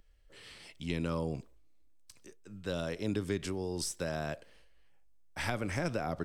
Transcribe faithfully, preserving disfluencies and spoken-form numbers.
You know, the individuals that haven't had the opportunity